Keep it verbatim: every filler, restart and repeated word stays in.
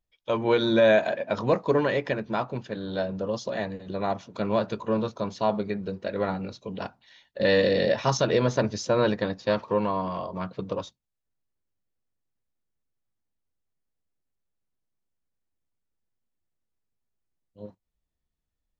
طب والاخبار كورونا ايه كانت معاكم في الدراسه؟ يعني اللي انا عارفه كان وقت كورونا ده كان صعب جدا تقريبا على الناس كلها. آه، حصل ايه مثلا في السنه اللي كانت فيها كورونا معاك في الدراسه؟ مم.